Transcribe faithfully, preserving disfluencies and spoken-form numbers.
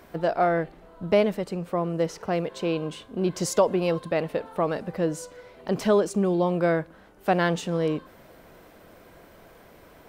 that are benefiting from this climate change need to stop being able to benefit from it, because until it's no longer financially